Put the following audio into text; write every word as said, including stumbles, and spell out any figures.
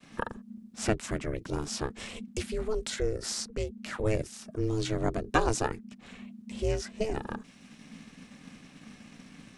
said Frederick Larser. "If you want to speak with Monsieur Robert Darzac, he is here."